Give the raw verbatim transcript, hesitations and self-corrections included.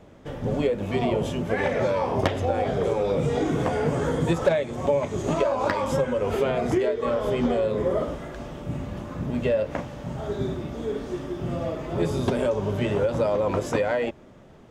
But we had the video shoot for this thing. This thing is going. This thing is bonkers. We got like some of the finest goddamn females. We got. This is a hell of a video. That's all I'm gonna say. I ain't.